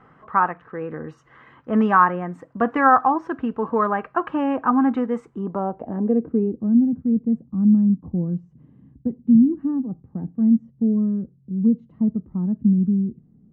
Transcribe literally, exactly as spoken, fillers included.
product creators in the audience, but there are also people who are like, okay, I want to do this ebook and I'm going to create, or I'm going to create this online course. But do you have a preference for which type of product maybe